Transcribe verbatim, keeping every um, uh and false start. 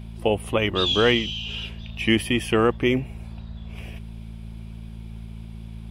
full flavor, very juicy, syrupy.